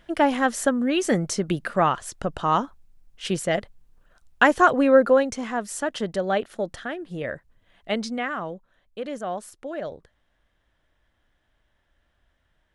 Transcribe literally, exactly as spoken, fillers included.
I think I have some reason to be cross, Papa, she said. I thought we were going to have such a delightful time here, and now it is all spoiled.